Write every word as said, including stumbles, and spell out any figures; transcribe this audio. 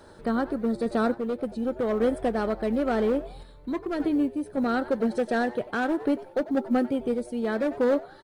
कहा कि भ्रष्टाचार को लेकर जीरो टॉलरेंस का दावा करने वाले मुख्यमंत्री नीतीश कुमार को भ्रष्टाचार के आरोपित उप मुख्यमंत्री तेजस्वी यादव को